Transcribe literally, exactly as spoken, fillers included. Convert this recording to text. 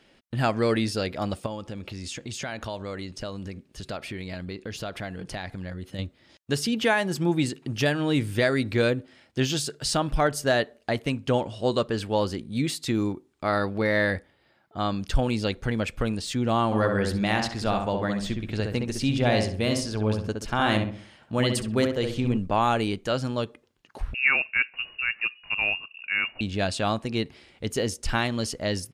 and how Rhodey's like on the phone with him because he's he's trying to call Rhodey to tell him to, to stop shooting at him or stop trying to attack him and everything. The C G I in this movie is generally very good. There's just some parts that I think don't hold up as well as it used to, are where um, Tony's like pretty much putting the suit on wherever his mask is off while wearing the suit, because I think the C G I, as advanced as it was at the time, when it's with a human body, it doesn't look C G I. So I don't think it it's as timeless as